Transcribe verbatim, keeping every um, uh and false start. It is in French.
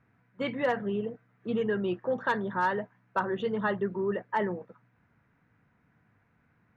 Début avril, il est nommé contre-amiral par le général de Gaulle à Londres.